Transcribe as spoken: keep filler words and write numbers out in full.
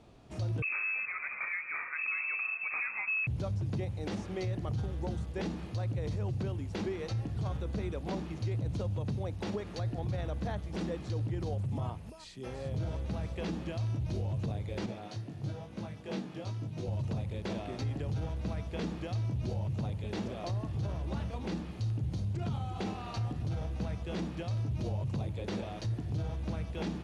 Ducks is getting smeared, my crew roasted like a hillbilly's beard. Constipated monkeys getting to the point quick, like my man Apache said, yo, get off my shit. Walk like a duck, walk like a duck. Walk like a duck, walk like a duck. You need to walk like a duck, walk like a duck. Uh-huh, like a duck. Walk like a duck, walk like a duck. Walk like a